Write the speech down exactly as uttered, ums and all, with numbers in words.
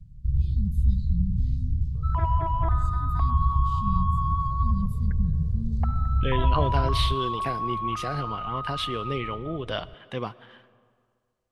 对，然后它是你看你你想想嘛，然后它是有内容物的，对吧？